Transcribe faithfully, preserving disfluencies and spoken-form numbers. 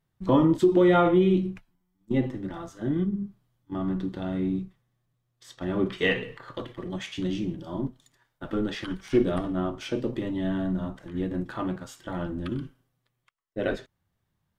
w końcu pojawi. Nie tym razem. Mamy tutaj wspaniały pieryk odporności na zimno. Na pewno się przyda na przetopienie na ten jeden kamyk astralny. Teraz